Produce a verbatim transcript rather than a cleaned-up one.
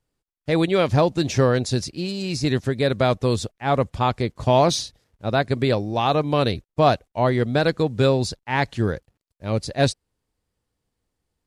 Hey, when you have health insurance, it's easy to forget about those out-of-pocket costs. Now, that can be a lot of money, but are your medical bills accurate? Now, it's estimated